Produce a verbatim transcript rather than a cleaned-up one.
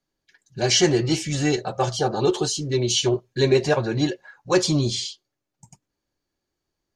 La chaîne est diffusée à partir d'un autre site d'émission, l'émetteur de l'île Watini.